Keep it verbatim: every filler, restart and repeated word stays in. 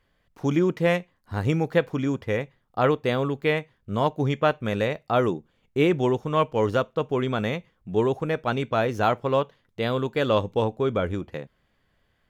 ফুলি উঠে, হাঁহিমুখে ফুলি উঠে আৰু তেওঁলোকে ন-কুঁহিপাত মেলে আৰু এই বৰষুণৰ পৰ্যাপ্ত পৰিমাণে বৰষুণে পানী পায় যাৰ ফলত তেওঁলোকে লহপহকৈ বাঢ়ি উঠে